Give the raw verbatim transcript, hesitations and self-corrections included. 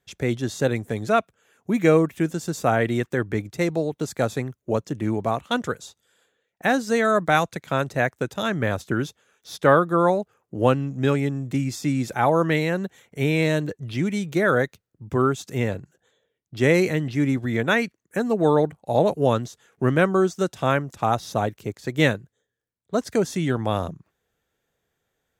Paige is setting things up. We go to the society at their big table discussing what to do about Huntress. As they are about to contact the Time Masters, Stargirl, one million D C's Our Man, and Judy Garrick burst in. Jay and Judy reunite, and the world, all at once, remembers the time-tossed sidekicks again. Let's go see your mom.